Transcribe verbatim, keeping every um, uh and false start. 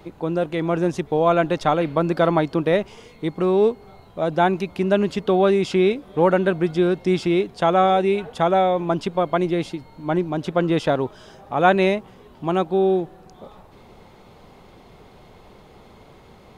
కొందరికి ఎమర్జెన్సీ పోవాలంటే చాలా ఇబ్బందికరం అవుతుంటే ఇప్పుడు దానికి కింద నుంచి తవ్వ తీసి రోడ్ అండర్ బ్రిడ్జ్ తీసి చాలా అది చాలా మంచి పని చేసి మని మంచి పని చేశారు. అలానే మనకు